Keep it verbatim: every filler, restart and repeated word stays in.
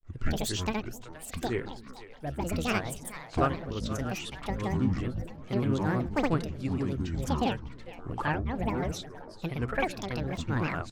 Clear. Representations. Thought was an illusion, and it was on point of view to Carl Revellers and approached and smiled.